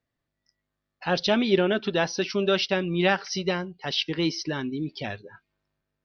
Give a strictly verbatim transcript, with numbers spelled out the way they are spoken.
پرچم ایرانو تو دستشون داشتن میرقصیدن، تشویق ایسلندی میکردن.